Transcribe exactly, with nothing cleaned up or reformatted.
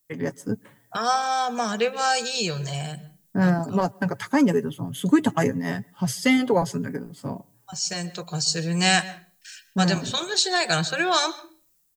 れるやつ。ああ、まあ、あれはいいよね。うん、なんか、まあ、なんか高いんだけどさ、すごい高いよね。はっせんえんとかするんだけどさ。はっせんとかするね。まあでもうん。そんなしないかな。それは